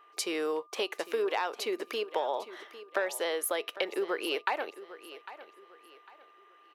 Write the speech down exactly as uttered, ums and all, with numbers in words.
to take the food out to the people versus like an Uber Eats. I don't